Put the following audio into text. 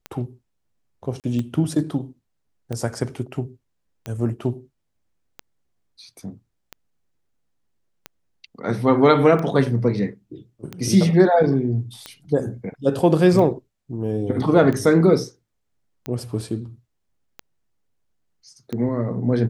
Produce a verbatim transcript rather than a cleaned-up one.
Tout. Quand je te dis tout, c'est tout. Elles acceptent tout. Elles veulent tout. Putain. Ah, Voilà, voilà voilà pourquoi je veux pas que j'aille. Et Il si y je a, vais là, je, il y a- il y a trop de raisons, je vais me mais retrouver avec cinq gosses. ouais, c'est possible. Parce que moi, moi j'aime